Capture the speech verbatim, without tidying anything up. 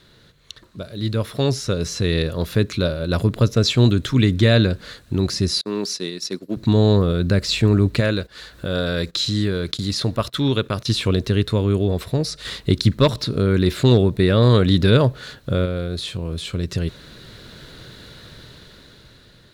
Bah, Leader France, c'est en fait la, la représentation de tous les G A L. Donc, ce sont ces, ces groupements euh, d'action locale euh, qui, euh, qui sont partout répartis sur les territoires ruraux en France et qui portent euh, les fonds européens Leader euh, sur, sur les territoires.